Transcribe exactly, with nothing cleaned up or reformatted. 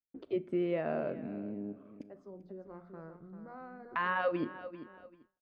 qui était... euh, Elles ont dû avoir euh, mal. Ah oui,